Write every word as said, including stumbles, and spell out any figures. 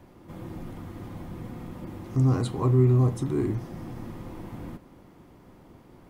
And that is what I'd really like to do.